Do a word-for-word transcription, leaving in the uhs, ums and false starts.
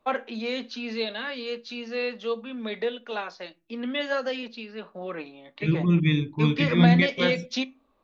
और ये चीजें ना, ये चीजें जो भी मिडिल क्लास है, इनमें ज्यादा ये चीजें हो रही हैं, ठीक है। बिल्कुल बिल्कुल, क्योंकि क्योंकि मैंने उनके पास। एक चीज